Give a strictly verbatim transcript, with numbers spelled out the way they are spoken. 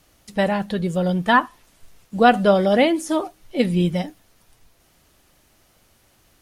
Disperato di volontà, guardò Lorenzo e vide.